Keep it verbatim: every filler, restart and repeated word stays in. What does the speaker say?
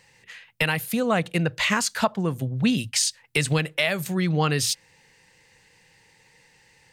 And I feel like in the past couple of weeks is when everyone is